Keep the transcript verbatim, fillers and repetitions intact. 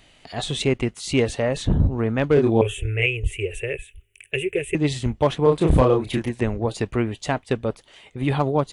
associated C S S. Remember, it was main C S S. As you can see, this is impossible to follow if you didn't watch the previous chapter, but if you have watched